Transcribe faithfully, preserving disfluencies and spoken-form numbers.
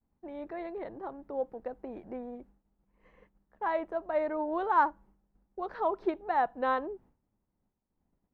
นี้ก็ยังเห็นทำตัวปกติดีใครจะไปรู้ล่ะว่าเขาคิดแบบนั้น